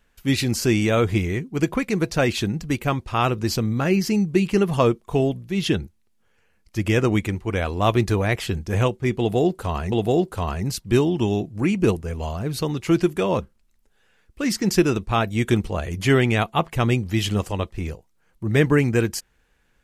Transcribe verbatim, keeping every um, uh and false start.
Vision C E O here with a quick invitation to become part of this amazing beacon of hope called Vision. Together we can put our love into action to help people of all kinds, of all kinds build or rebuild their lives on the truth of God. Please consider the part you can play during our upcoming Vision-a-thon appeal, remembering that it's